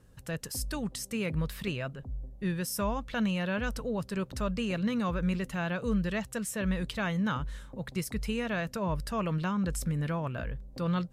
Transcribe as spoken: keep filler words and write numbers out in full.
ett stort steg mot fred. U S A planerar att återuppta delning av militära underrättelser med Ukraina och diskutera ett avtal om landets mineraler. Donald